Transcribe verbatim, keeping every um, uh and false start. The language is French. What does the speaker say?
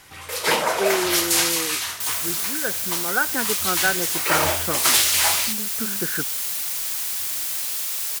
Et j'ai vu à ce moment-là qu'un des pandas n'était pas en forme. Tout ce que je